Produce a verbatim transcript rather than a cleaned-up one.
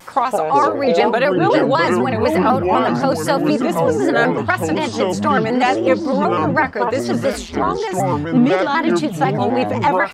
across our region, but it really was when it was out on the coast. Sophie, this was an unprecedented storm in that it broke a record. This is the strongest mid-latitude cyclone we've ever had.